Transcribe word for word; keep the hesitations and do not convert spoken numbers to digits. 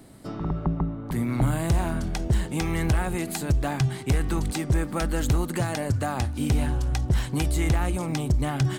Ты моя, и мне нравится, да. Еду к тебе, подождут города. И я не теряю ни дня,